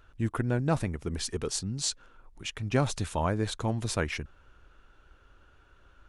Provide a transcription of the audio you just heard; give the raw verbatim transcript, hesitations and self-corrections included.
You could know nothing of the Miss Ibbotsons which can justify this conversation.